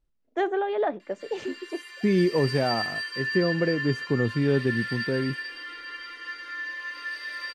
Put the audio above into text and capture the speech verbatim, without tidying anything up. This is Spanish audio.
Desde lo biológico, sí. Sí, o sea, este hombre desconocido desde mi punto de vista